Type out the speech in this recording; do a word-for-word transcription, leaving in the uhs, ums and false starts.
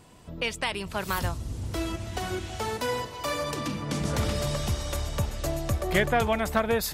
Estar informado. ¿Qué tal? Buenas tardes.